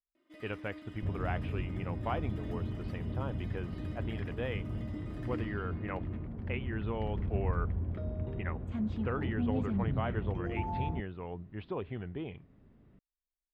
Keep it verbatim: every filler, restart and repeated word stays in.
it affects the people that are actually, you know, fighting the wars at the same time, because at the end of the day, whether you're, you know, eight years old or, you know, thirty years old or twenty-five years old or eighteen years old, you're still a human being.